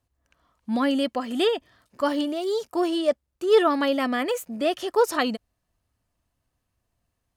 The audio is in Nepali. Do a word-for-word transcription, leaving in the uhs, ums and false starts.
मैले पहिले कहिल्यै कोही यति रमाइला मानिस देखेको छैन!